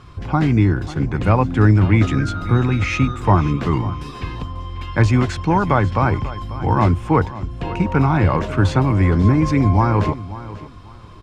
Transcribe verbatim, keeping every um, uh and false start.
pioneers and developed during the region's early sheep farming boom. As you explore by bike or on foot, keep an eye out for some of the amazing wildlife.